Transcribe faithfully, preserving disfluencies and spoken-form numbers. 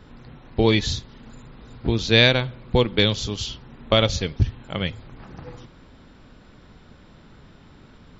pois pusera por bênçãos para sempre. Amém.